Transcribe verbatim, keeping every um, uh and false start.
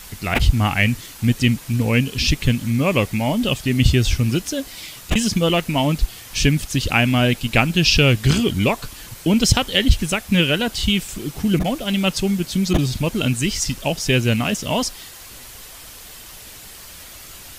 gleich mal ein mit dem neuen schicken Murloc Mount, auf dem ich hier schon sitze. Dieses Murloc Mount schimpft sich einmal gigantischer Grrlock und es hat ehrlich gesagt eine relativ coole Mount-Animation, beziehungsweise das Model an sich sieht auch sehr, sehr nice aus.